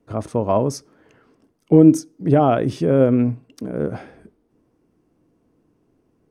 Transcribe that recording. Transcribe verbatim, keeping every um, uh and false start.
Kraft voraus. Und ja, ich ähm, äh,